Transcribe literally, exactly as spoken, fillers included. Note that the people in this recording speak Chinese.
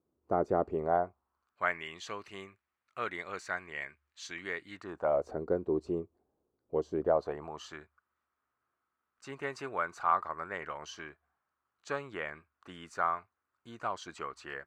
大家平安，欢迎您收听二零二三年十月一日的晨更读经，我是廖哲一牧师。今天经文查考的内容是箴言第一章一到十九节，